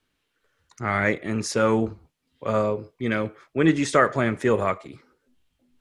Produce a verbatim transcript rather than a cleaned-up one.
All right. And so, uh, you know, when did you start playing field hockey?